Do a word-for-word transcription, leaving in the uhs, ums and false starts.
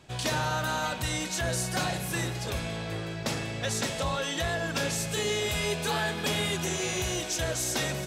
Chiara dice stai zitto e si toglie il vestito e mi dice si